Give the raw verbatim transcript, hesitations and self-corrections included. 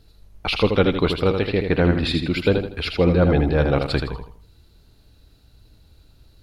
Askotariko estrategiak erabili zituzten eskualdea mendean hartzeko.